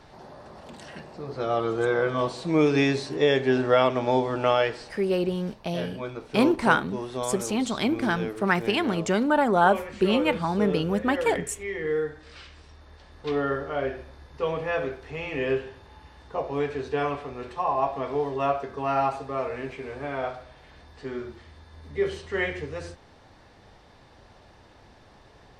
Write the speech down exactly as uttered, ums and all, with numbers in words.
Those out of there, and I'll smooth these edges, round them over nice. Creating a income, on, substantial income for my family, out. Doing what I love, being at home and being with my kids. Here, where I don't have it painted, a couple inches down from the top, and I've overlapped the glass about an inch and a half to give strength to this.